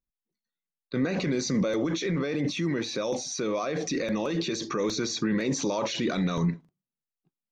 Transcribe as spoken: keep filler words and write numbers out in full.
The mechanism by which invading tumor cells survive the anoikis process remains largely unknown.